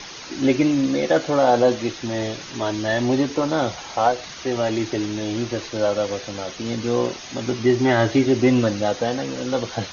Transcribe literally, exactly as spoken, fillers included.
लेकिन मेरा थोड़ा अलग इसमें मानना है। मुझे तो ना हास्य वाली फ़िल्में ही सबसे ज़्यादा पसंद आती हैं, जो मतलब जिसमें हँसी से दिन बन जाता है ना, कि मतलब हँस